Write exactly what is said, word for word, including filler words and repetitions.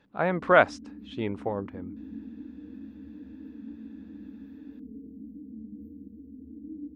I am pressed, she informed him.